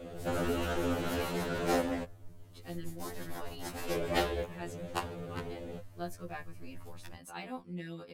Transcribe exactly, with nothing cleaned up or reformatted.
And then warn everybody if it hasn't gotten. Let's go back with reinforcements. I don't know if